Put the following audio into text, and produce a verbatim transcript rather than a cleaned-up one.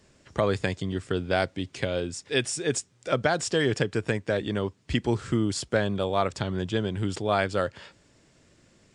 Probably thanking you for that, because it's it's a bad stereotype to think that, you know, people who spend a lot of time in the gym and whose lives are